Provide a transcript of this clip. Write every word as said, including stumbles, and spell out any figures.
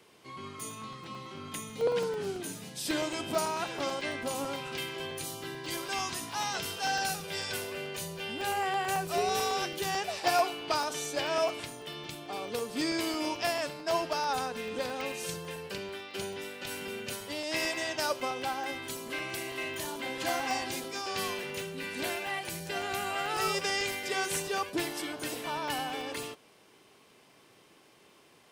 Sugar pie, honey pie, you know that I love you. Love you. Oh, I can't help myself. I love you and nobody else. In and out my life, come and you go, come and you go, leaving just your picture behind.